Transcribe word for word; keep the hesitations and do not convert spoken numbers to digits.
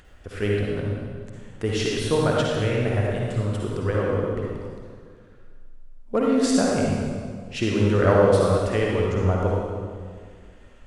The freedmen, they ship so much grain they have influence with the railroad people. What are you studying? She leaned her elbows on the table and drew my book.